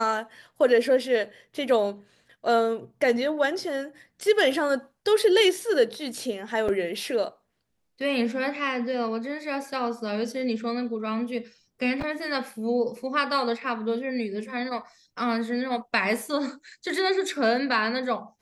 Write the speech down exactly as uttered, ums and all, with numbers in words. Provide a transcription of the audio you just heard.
啊，或者说是这种，嗯、感觉完全基本上的都是类似的剧情，还有人设。对，你说的太对了，我真是要笑死了。尤其是你说那古装剧，感觉他们现在服服化道的差不多，就是女的穿那种，啊，是那种白色，就真的是纯白那种